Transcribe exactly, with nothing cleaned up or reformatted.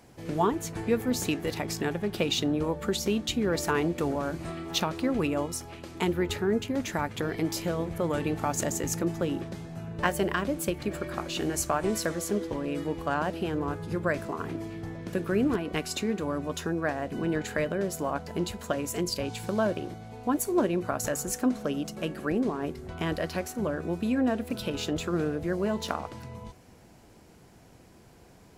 Once you have received the text notification, you will proceed to your assigned door, chalk your wheels, and return to your tractor until the loading process is complete. As an added safety precaution, a spotting service employee will glad handlock your brake line. The green light next to your door will turn red when your trailer is locked into place and staged for loading. Once the loading process is complete, a green light and a text alert will be your notification to remove your wheel chalk.